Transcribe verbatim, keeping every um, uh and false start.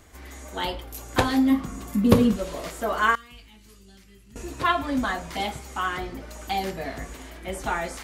Like unbelievable. So I absolutely love this. This is probably my best find ever as far as